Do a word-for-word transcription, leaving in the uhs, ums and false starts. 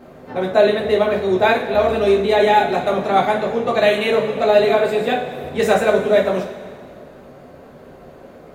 Lamentablemente vamos a ejecutar la orden, hoy en día ya la estamos trabajando junto a Carabineros, junto a la delegada presidencial, y esa va a ser la postura que estamos